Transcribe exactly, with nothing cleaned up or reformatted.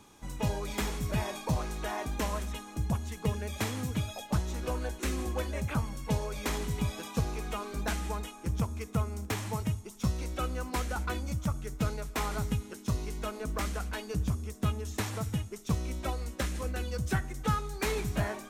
For you bad boys, bad boys, what you gonna do? Or what you gonna do when they come for you? You chuck it on that one, you chuck it on this one, you chuck it on your mother and you chuck it on your father, you chuck it on your brother and you chuck it on your sister, you chuck it on that one and you chuck it on me. Bad